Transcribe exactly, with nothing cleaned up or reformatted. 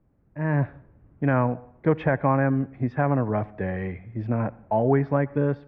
eh, you know, go check on him. He's having a rough day. He's not always like this,